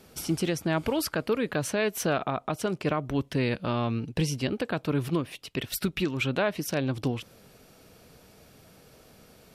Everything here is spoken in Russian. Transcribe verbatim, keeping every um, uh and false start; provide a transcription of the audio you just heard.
Интересный опрос, который касается оценки работы президента, который вновь теперь вступил уже, да, официально в должность.